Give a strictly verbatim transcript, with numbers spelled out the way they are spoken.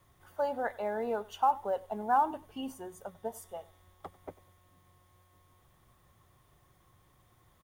Flavor Oreo chocolate and round pieces of biscuit.